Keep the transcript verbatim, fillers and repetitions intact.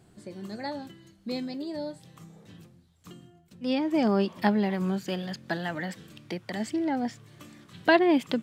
Segundo grado, bienvenidos. El día de hoy hablaremos de las palabras tetrasílabas. Para esto